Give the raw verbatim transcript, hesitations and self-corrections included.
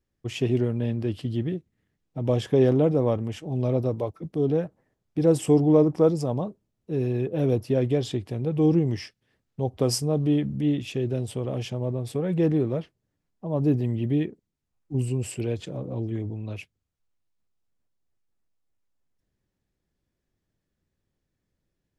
Bu şehir örneğindeki gibi ya başka yerler de varmış. Onlara da bakıp böyle biraz sorguladıkları zaman e, evet ya gerçekten de doğruymuş noktasına bir bir şeyden sonra aşamadan sonra geliyorlar. Ama dediğim gibi uzun süreç al- alıyor bunlar.